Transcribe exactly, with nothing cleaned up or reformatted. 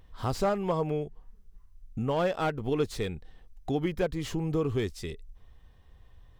হাসান মাহমু নয় আট বলেছেন, কবিতাটি সুন্দর হয়েছে